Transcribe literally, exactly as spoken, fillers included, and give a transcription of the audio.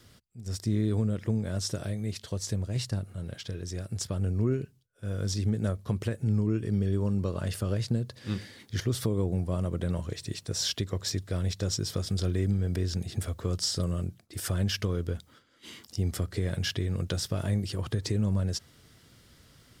dass die hundert Lungenärzte eigentlich trotzdem recht hatten an der Stelle. Sie hatten zwar eine Null, äh, sich mit einer kompletten Null im Millionenbereich verrechnet. Mhm. Die Schlussfolgerungen waren aber dennoch richtig, dass Stickoxid gar nicht das ist, was unser Leben im Wesentlichen verkürzt, sondern die Feinstäube, die im Verkehr entstehen. Und das war eigentlich auch der Tenor meines